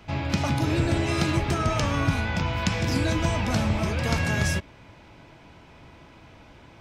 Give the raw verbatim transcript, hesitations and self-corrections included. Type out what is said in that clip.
Ako'y nalilito, di na nga ba magkakas